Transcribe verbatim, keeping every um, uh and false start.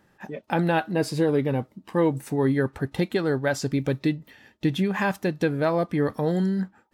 I'm not necessarily going to probe for your particular recipe, but did did you have to develop your own